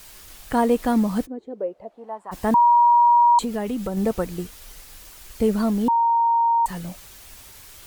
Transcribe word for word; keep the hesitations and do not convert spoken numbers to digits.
काल एका महत्त्वाच्या बैठकीला जाताना ची गाडी बंद पडली तेव्हा मी झालो.